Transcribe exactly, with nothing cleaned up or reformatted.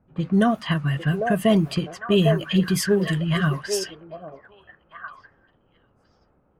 did not, however, prevent it being a disorderly house.